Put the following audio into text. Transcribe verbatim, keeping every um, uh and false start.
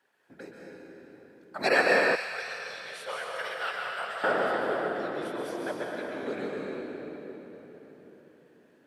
അങ്ങനെ വിശ്വാസത്തിനെ പറ്റിയിട്ടുള്ളൊരു